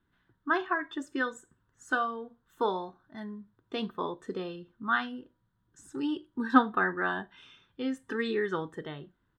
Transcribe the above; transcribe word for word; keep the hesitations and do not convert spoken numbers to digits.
My heart just feels so full and thankful today. My sweet little Barbara is three years old today.